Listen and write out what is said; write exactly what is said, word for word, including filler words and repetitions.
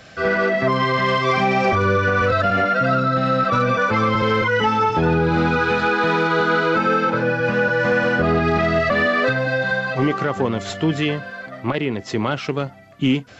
У микрофона в студии Марина Тимашева и